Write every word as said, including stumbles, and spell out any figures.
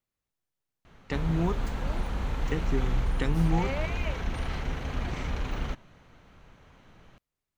Trắng muốt. Chết chưa? Trắng muốt.